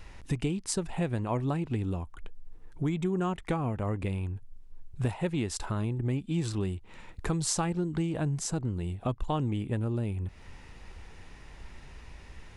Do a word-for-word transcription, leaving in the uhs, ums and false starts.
The gates of heaven are lightly locked. We do not guard our gain. The heaviest hind may easily come silently and suddenly upon me in a lane.